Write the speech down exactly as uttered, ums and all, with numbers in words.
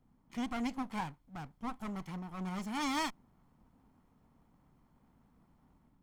คือตอนนี้กูขาดแบบพวกคนมาทำออร์แกไนซ์ให้ฮะ